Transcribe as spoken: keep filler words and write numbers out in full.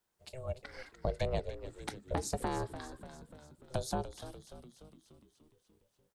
والدنيا دي بالصفة بالظبط.